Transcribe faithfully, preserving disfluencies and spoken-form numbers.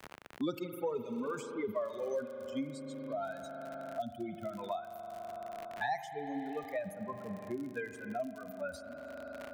looking for the mercy of our Lord Jesus Christ unto eternal life. Actually, when you look at the book of Jude, there's a number of lessons.